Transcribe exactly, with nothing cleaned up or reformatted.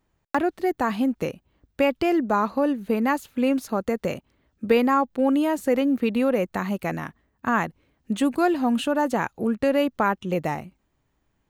ᱵᱷᱟᱨᱚᱛ ᱨᱮ ᱛᱟᱦᱮᱸᱱᱛᱮ, ᱯᱮᱴᱮᱞ ᱵᱟᱦᱚᱞ ᱵᱷᱮᱱᱟᱥ ᱯᱷᱤᱞᱢᱚᱥ ᱦᱚᱛᱮᱛᱮ ᱵᱮᱱᱟᱣ ᱯᱩᱱᱭᱟ ᱥᱮᱨᱮᱧ ᱵᱷᱤᱰᱤᱭᱳ ᱨᱮᱭ ᱛᱟᱦᱮᱸᱠᱟᱱᱟ ᱟᱨ ᱡᱩᱜᱚᱞ ᱦᱚᱝᱥᱚᱨᱟᱡᱽ ᱟᱜ ᱩᱞᱴᱟᱹᱨᱮᱭ ᱯᱟᱴᱷ ᱞᱮᱫᱟᱭ ᱾